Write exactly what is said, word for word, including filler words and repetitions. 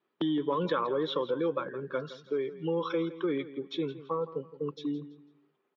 以王甲为首的六百人敢死队摸黑对古晋发动攻击。